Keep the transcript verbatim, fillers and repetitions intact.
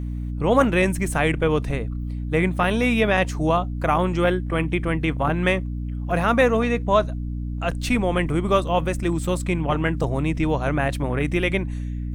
Roman Reigns की side पे वो थे। लेकिन फाइनली ये मैच हुआ crown jewel twenty twenty one में, और यहाँ पे रोहित एक बहुत अच्छी मोमेंट हुई, बिकॉज ऑब्वियसली उसोस की इन्वॉल्वमेंट तो होनी थी, वो हर मैच में हो रही थी, लेकिन